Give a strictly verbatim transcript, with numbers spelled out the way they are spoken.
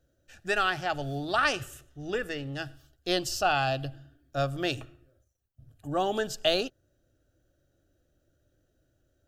then I have life living inside of me. Romans eight.